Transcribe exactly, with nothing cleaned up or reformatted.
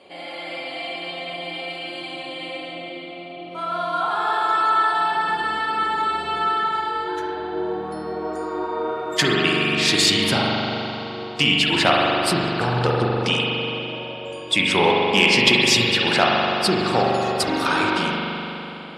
这里是西藏，地球上最高的陆地，据说也是这个星球上最后从海底